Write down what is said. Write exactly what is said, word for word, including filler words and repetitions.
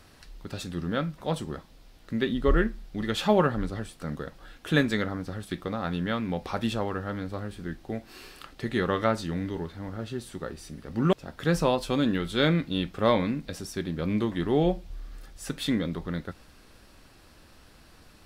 다시 누르면 꺼지고요. 근데 이거를 우리가 샤워를 하면서 할 수 있다는 거예요. 클렌징을 하면서 할 수 있거나 아니면 뭐 바디 샤워를 하면서 할 수도 있고 되게 여러 가지 용도로 사용을 하실 수가 있습니다. 물론 자 그래서 저는 요즘 이 브라운 에스 쓰리 면도기로 습식 면도, 그러니까